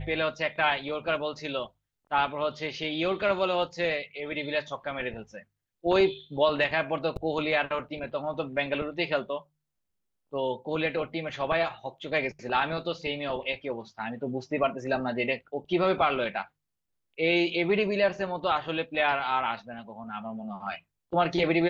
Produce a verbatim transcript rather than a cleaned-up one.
পেলে হচ্ছে একটা ইয়র্কার বল ছিল, তারপর হচ্ছে সেই ইয়র্কার বলে হচ্ছে এবি ডিভিলিয়ার্স ছক্কা মেরে ফেলছে। ওই বল দেখার পর তো কোহলি আর ওর টিমে, তখন তো বেঙ্গালুরুতেই খেলতো, তো কোহলি আর ওর টিমে সবাই হকচকায় গেছিল। আমিও তো সেমই একই অবস্থা, আমি তো বুঝতেই পারতেছিলাম না যে এটা ও কিভাবে পারলো এটা। এই এবি ডিভিলিয়ার্স এর মতো আসলে প্লেয়ার আর আসবে না কখনো আমার মনে হয়। তোমার কি এবি ডিভিলিয়ার্স